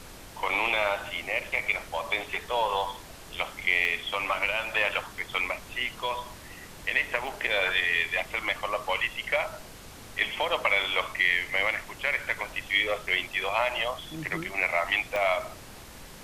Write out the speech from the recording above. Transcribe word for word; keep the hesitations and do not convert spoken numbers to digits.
con una sinergia que nos potencie todos, los que son más grandes a los que son más chicos, en esta búsqueda de, de hacer mejor la política. El foro, para los que me van a escuchar, está constituido hace veintidós años. Uh-huh. Creo que es una herramienta